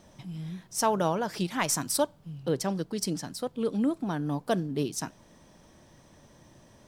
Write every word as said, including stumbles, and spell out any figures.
Ừ. Sau đó là khí thải sản xuất. Ừ. Ở trong cái quy trình sản xuất, lượng nước mà nó cần để sản